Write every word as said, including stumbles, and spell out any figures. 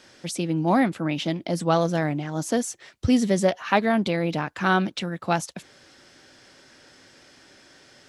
Receiving more information as well as our analysis, please visit high ground dairy dot com to request a